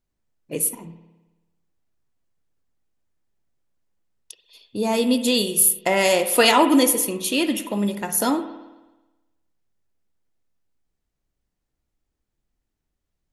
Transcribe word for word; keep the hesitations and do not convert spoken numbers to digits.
Pois é. E aí me diz, é, foi algo nesse sentido de comunicação?